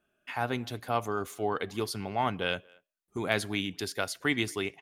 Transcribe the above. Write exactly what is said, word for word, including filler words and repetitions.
having to cover for Adilson Malanda, who, as we discussed previously,